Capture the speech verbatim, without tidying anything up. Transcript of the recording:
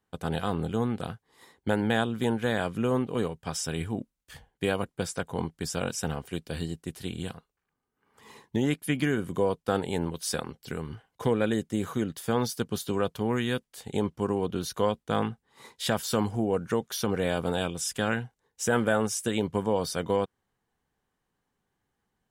att han är annorlunda. Men Melvin Rävlund och jag passar ihop. Vi har varit bästa kompisar sedan han flyttade hit i trean. Nu gick vi Gruvgatan in mot centrum. Kolla lite i skyltfönster på Stora torget, in på Rådhusgatan. Tjafs om hårdrock som räven älskar. Sen vänster in på Vasagatan.